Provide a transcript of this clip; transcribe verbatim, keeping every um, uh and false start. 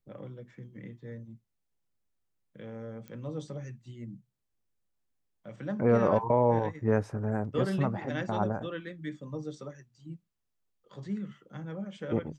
اقول لك فيلم ايه تاني. آه في الناظر صلاح الدين. افلام يا كده عارف انت اه ايه. يا سلام، دور يس انا الليمبي، انا بحب عايز اقول لك علاء. دور الليمبي في الناظر صلاح الدين خطير. انا بعشق الراجل